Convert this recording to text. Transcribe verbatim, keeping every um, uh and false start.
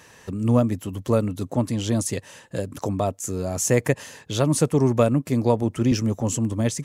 no âmbito do plano de contingência de combate à seca. Já no setor urbano, que engloba o turismo e o consumo doméstico,